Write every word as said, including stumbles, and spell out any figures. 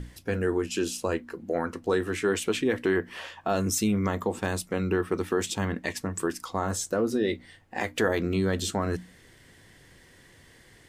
Fassbender was just like born to play for sure, especially after uh, seeing Michael Fassbender for the first time in X-Men First Class. That was a actor I knew I just wanted